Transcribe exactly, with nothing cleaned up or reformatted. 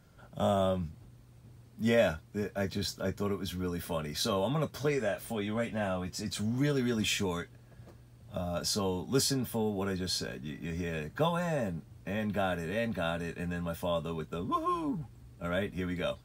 Um, yeah, I just, I thought it was really funny. So I'm going to play that for you right now. It's, it's really, really short. Uh, so listen for what I just said. You, you hear, go in, and got it, and got it, and then my father with the woohoo. All right, here we go.